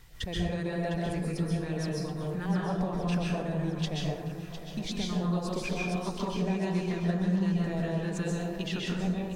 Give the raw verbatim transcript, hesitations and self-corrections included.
Cserébe rendelkezik az univerzumban, nála hatalmasabb erő nincsen. Isten a magasztos az, aki a világ egyetemben mindent elrendezett, és a